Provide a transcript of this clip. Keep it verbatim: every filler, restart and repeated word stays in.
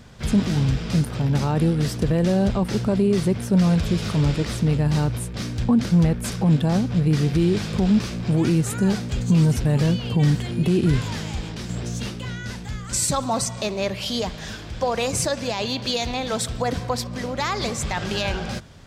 achtzehn Uhr im freien Radio Wüste Welle auf U K W sechsundneunzig Komma sechs Megahertz und im Netz unter w w w punkt wueste Bindestrich welle punkt de. Somos energía, por eso de ahí vienen los cuerpos plurales también.